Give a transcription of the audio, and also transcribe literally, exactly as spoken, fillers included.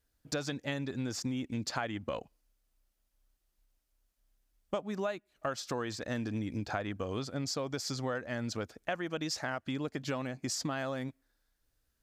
doesn't end in this neat and tidy bow. But we like our stories to end in neat and tidy bows, and so this is where it ends with everybody's happy. Look at Jonah, he's smiling.